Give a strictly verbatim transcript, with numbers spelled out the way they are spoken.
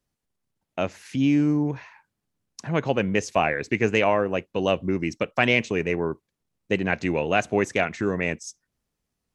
a few, how do I call them, misfires, because they are like beloved movies, but financially they were, they did not do well. Last Boy Scout and True Romance